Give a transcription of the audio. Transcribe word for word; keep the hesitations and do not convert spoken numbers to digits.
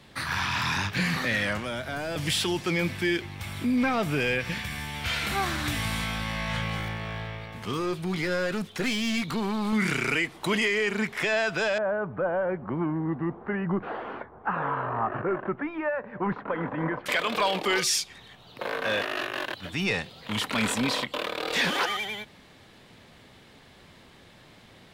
Ah, é absolutamente nada. Debulhar o trigo, recolher cada bago do trigo. Ah, Tia, os pãezinhos ficaram prontos. Uh, Tia, os pãezinhos ficaram...